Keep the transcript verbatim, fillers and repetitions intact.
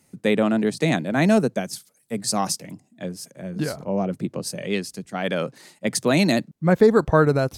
that they don't understand. And I know that that's exhausting, as as yeah. a lot of people say, is to try to explain it. My favorite part of that